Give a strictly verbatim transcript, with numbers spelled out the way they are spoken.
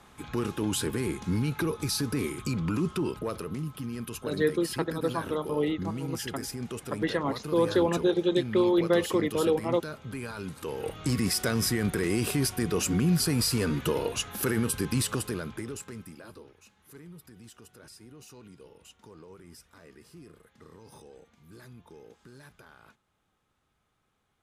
Puerto U S B, micro S D y Bluetooth cuatro mil quinientos cuarenta y siete de largo, mil setecientos treinta y cuatro de ancho, de alto y distancia entre ejes de dos mil seiscientos. Frenos de discos delanteros ventilados. Frenos de discos traseros sólidos. Colores a elegir: rojo, blanco, plata.